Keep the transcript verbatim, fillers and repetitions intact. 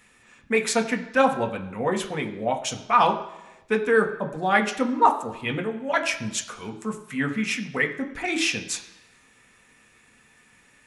makes such a devil of a noise when he walks about that they're obliged to muffle him in a watchman's coat for fear he should wake the patients.